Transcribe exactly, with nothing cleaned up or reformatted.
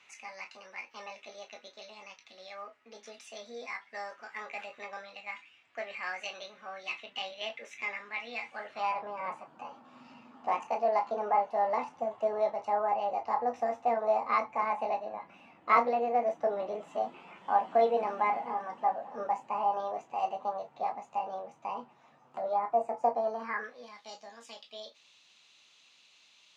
इसका lucky number M L के लिए, कभी के लिए, नेट के लिए, वो डिजिट से ही आप लोगों को अंक देखने को मिलेगा। कोई भी हाउस एंडिंग हो या फिर डायरेक्ट उसका नंबर ही ऑल फेयर में आ सकता है। तो आज का जो लकी नंबर जो लास्ट चलते हुए बचा हुआ रहेगा, तो आप लोग सोचते होंगे आग कहाँ से लगेगा। आग लगेगा दोस्तों मिडिल से, और कोई भी नंबर मतलब बचता है नहीं बचता है, देखेंगे क्या बचता है नहीं बचता है। तो यहाँ पे सबसे पहले हम यहाँ पे दोनों साइड पे